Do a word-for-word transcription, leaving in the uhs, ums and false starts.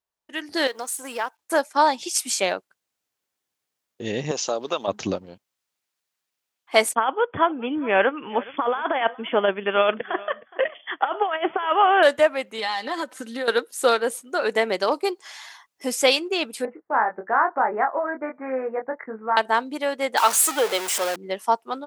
sürüldü, nasıl yattı falan hiçbir şey yok. E, hesabı da mı hatırlamıyor? Hesabı tam bilmiyorum. O salağa da yatmış olabilir orada. Ama o hesabı ödemedi yani. Hatırlıyorum. Sonrasında ödemedi. O gün Hüseyin diye bir çocuk vardı galiba. Ya o ödedi ya da kızlardan biri ödedi. Aslı da ödemiş olabilir. Fatma Nur